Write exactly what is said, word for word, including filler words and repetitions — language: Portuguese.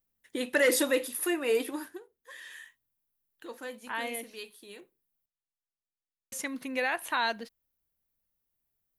E peraí, deixa eu ver o que foi mesmo. Qual foi a dica que eu Ai, recebi aqui? achei muito engraçado.